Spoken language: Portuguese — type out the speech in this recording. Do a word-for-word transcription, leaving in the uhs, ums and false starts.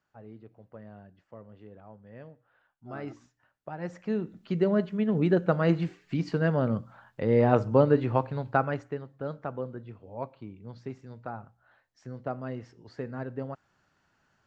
parei de acompanhar de forma geral mesmo, mas parece que, que deu uma diminuída, tá mais difícil, né, mano? É, as bandas de rock não tá mais tendo tanta banda de rock, não sei se não tá, se não tá mais, o cenário deu uma